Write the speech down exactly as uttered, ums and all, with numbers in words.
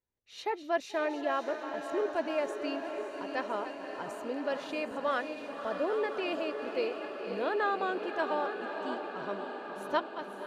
षड् वर्षाणि यावत् अस्मिन् पदे अस्ति, अतः अस्मिन् वर्षे भवान् पदोन्नतेः कृते न नामाङ्कितः इति अहं स्तब्धः।